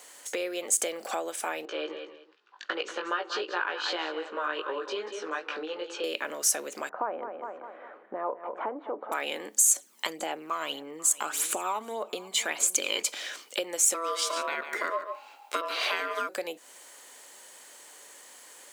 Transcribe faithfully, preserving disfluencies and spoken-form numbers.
experienced in, qualified in. And it's the magic that I share with my audience and my community and also with my clients. Now, potential clients and their minds are far more interested in the solution outcome than how you're going to